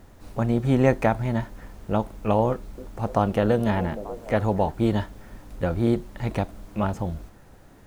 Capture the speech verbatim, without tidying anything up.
วันนี้พี่เรียกแก๊ปให้นะแล้วแล้วพอตอนแกเลิกงานอ่ะแกโทรบอกพี่นะเดี๋ยวพี่ให้แก๊ปมาส่ง